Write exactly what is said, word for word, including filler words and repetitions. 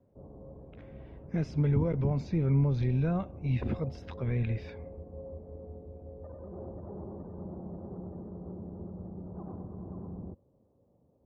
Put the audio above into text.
Asm n Web Ansible n Mozilla yeffeɣ-d s teqbaylit.